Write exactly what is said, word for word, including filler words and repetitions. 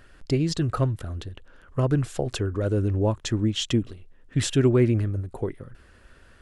Dazed and confounded, Robin faltered rather than walked to reach Dudley, who stood awaiting him in the courtyard.